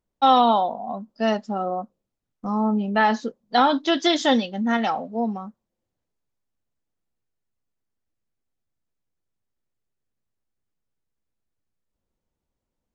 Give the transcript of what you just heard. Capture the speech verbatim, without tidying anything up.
哦，get 了。哦，明白是。然后就这事儿，你跟他聊过吗？